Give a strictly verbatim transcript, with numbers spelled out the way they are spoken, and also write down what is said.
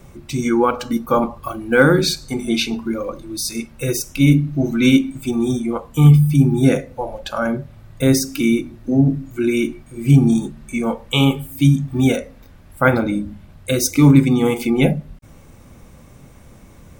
Do you want to become a nurse? In Haitian Creole, you would say, Est-ce que vous voulez venir yon infirmière? One more time. Est-ce que vous voulez venir yon infirmière? Finally, est-ce que vous voulez venir yon infirmière?